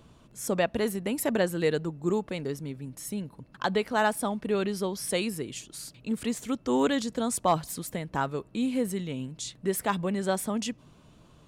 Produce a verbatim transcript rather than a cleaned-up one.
Sob a presidência brasileira do grupo em dois mil e vinte e cinco, a declaração priorizou seis eixos: infraestrutura de transporte sustentável e resiliente, descarbonização de